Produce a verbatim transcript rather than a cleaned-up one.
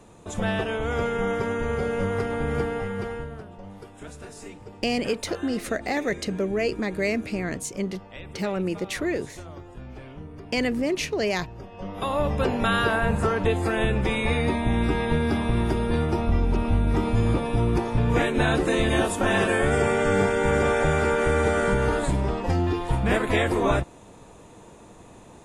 And it took me forever to berate my grandparents into telling me the truth. And eventually I opened mind for a different view. When nothing else matters, never cared for what